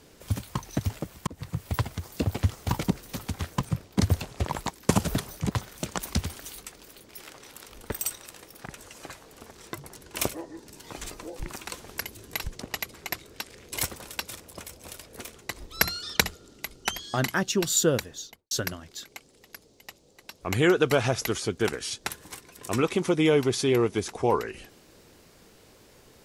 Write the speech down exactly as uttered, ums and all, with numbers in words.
I'm at your service, Sir Knight. I'm here at the behest of Sir Divish. I'm looking for the overseer of this quarry.